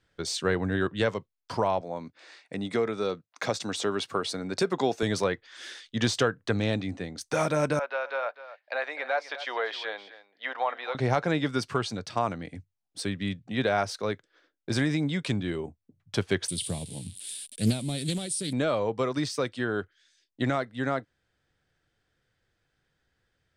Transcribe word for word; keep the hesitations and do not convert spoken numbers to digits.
right? When you're you have a problem and you go to the customer service person, and the typical thing is like you just start demanding things, da da da da da. And I think in that situation, you would want to be like, okay, how can I give this person autonomy? So you'd be you'd ask like, is there anything you can do to fix this problem? And that might they might say no, but at least like you're you're not you're not